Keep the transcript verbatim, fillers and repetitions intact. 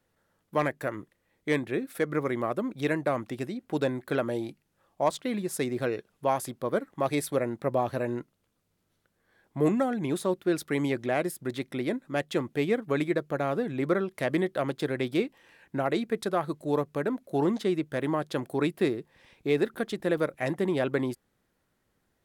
வணக்கம். இன்று பிப்ரவரி மாதம் இரண்டாம் திகதி புதன்கிழமை. ஆஸ்திரேலிய செய்திகள் வாசிப்பவர் மகேஸ்வரன் பிரபாகரன். முன்னாள் new south Wales premier Gladys Berejiklian மற்றும் பெயர் வெளியிடப்படாத லிபரல் கேபினெட் அமைச்சரிடையே நடைபெற்றதாக கூறப்படும் குறுஞ்செய்தி பரிமாற்றம் குறித்து எதிர்க்கட்சித் தலைவர் ஆந்தனி அல்பனீஸ்